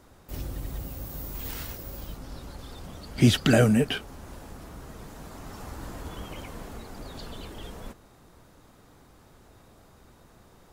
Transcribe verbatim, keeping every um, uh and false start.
He's blown it.